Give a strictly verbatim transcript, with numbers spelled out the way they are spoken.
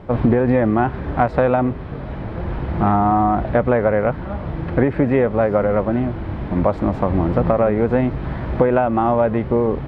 बेल्जियममा आसाइलम apply गरेर refugee apply गरेर पनि बस्न सक्नुहुन्छ। तर यो चाहिँ पहिला माओवादीको